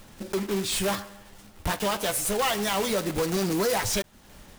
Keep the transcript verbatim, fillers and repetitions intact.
nsura pato ati asese wa nya we yodi bonye ni we ya